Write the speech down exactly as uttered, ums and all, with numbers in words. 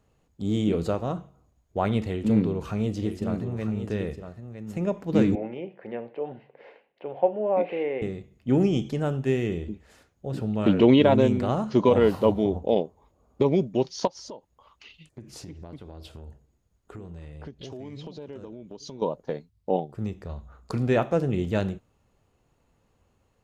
이 여자가 왕이 될 정도로 음. 강해지겠지라는 생각했는데 생각보다 용이 그냥 좀 좀 허무하게 용이 있긴 한데 어 정말 용이라는 용인가? 그거를 어, 너무 어 너무 못 썼어. 그치 맞아 맞아 그러네. 그 좋은 소재를 너무 못 쓴 것 같아. 어. 그니까 그런데 아까 전에 얘기하니